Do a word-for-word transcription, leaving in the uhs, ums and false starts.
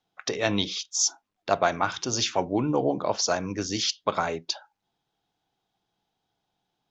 er nichts, dabei machte sich Verwunderung auf seinem Gesicht breit.